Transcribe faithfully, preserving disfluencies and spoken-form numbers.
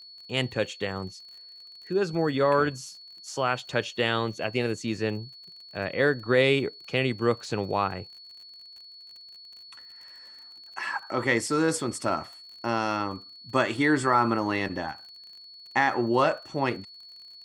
and touchdowns. Who has more yards slash touchdowns at the end of the season? Uh, Eric Gray, Kennedy Brooks, and why? Okay, so this one's tough. Um, but here's where I'm going to land at. At what point